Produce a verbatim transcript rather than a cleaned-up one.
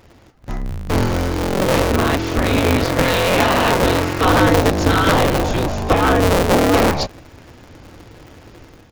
My freeze ray, I will find the time to find the words.